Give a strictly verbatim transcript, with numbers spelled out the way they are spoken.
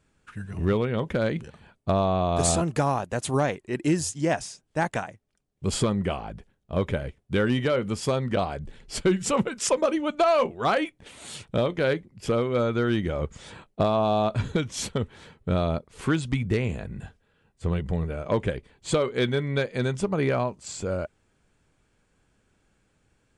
If you're going. Really? Okay. Yeah. Uh, the sun god. That's right. It is, yes, that guy. The sun god. Okay. There you go. The sun god. So somebody, somebody would know, right? Okay. So uh, there you go. Uh, so, uh, Frisbee Dan. Somebody pointed out. Okay. So, and then, and then somebody else, uh,